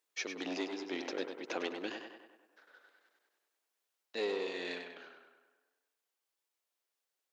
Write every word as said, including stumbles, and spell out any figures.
Şu bildiğiniz bir vitamin, vitamin mi? Ee,